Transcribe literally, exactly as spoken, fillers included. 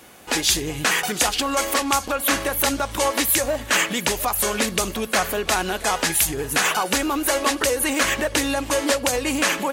péché. Si m'cherche l'autre femme après le sous-tête, ça m'da trop vicieux. Les gros façons, les bam tout à fait le pan capricieuse. Ah oui, mademoiselle, bon plaisir. Depuis le premier welly.